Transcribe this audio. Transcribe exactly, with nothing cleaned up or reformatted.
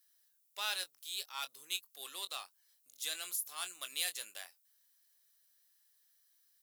भारत गी आधुनिक पोलो दा जन्म स्थान मन्नेआ जंदा ऐ।